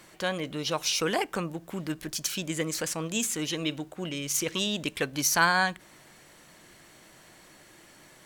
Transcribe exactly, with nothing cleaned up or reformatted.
Et de Georges Chollet, comme beaucoup de petites filles des années soixante-dix, j'aimais beaucoup les séries des Clubs des Cinq.